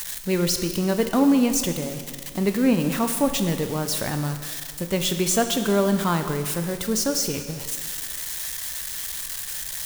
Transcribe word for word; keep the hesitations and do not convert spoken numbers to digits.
We were speaking of it only yesterday, and agreeing how fortunate it was for Emma that there should be such a girl in Highbury for her to associate with.